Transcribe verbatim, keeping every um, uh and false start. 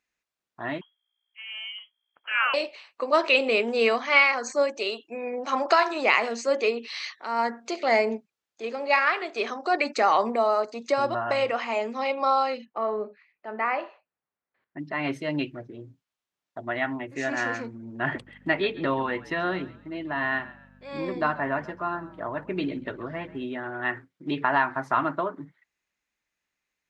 Đấy. Ê, cũng có kỷ niệm nhiều ha. Hồi xưa chị, ừm, hông có như vậy, hồi xưa chị, ờ, chắc là chị con gái nên chị hông có đi trộm đồ, chị chơi búp bê Vâng. đồ Hàn thôi em ơi. Ừ, tầm đấy. Con trai ngày xưa nghịch mà chị. Còn bọn em ngày xưa nà nà nà ít đồ để chơi, thế nên là lúc Ừm. đó thời đó chưa có, kiểu, các thiết bị điện tử ấy thì, ờ, à, đi phá làng phá xóm là tốt.